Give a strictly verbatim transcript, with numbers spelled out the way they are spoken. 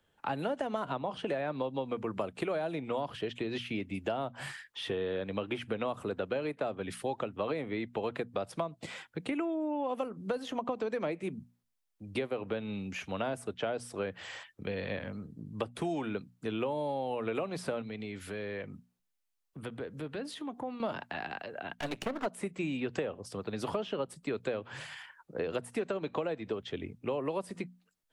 אני לא יודע מה, המוח שלי היה מאוד מאוד מבולבל, כאילו היה לי נוח שיש לי איזושהי ידידה, שאני מרגיש בנוח לדבר איתה, ולפרוק על דברים, והיא פורקת בעצמה, וכאילו, אבל באיזשהו מקום, אתם יודעים, הייתי גבר בן שמונה עשרה תשע עשרה, בטול, ללא, ללא ניסיון מיני, ו... ובאיזשהו מקום, אני כן רציתי יותר, זאת אומרת, אני זוכר שרציתי יותר, רציתי יותר מכל הידידות שלי, לא, לא רציתי,